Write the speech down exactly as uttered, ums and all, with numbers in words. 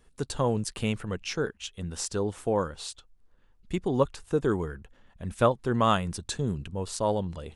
The tones came from a church in the still forest. People looked thitherward, and felt their minds attuned most solemnly.